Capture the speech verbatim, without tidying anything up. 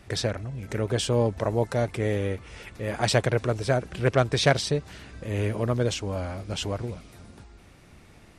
que ser, non? E creo que eso provoca que eh, haxa que replantexar, replantexarse eh, o nome da súa, da súa rúa.